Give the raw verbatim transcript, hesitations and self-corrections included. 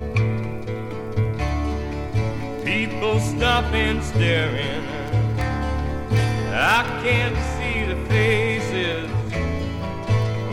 People stopping, staring. I can't see the faces.